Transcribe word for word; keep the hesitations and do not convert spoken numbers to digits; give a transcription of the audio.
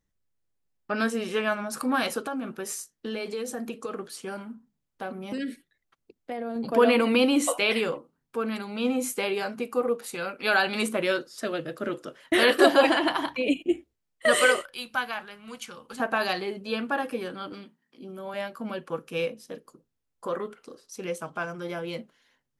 Bueno, si llegamos como a eso también, pues leyes anticorrupción también. Mm, pero en Poner un Colombia, ministerio, poner un ministerio anticorrupción y ahora el ministerio se vuelve corrupto. Pero, sí. no, pero y pagarles mucho, o sea, pagarles bien para que ellos no, no vean como el por qué ser co- corruptos, si le están pagando ya bien.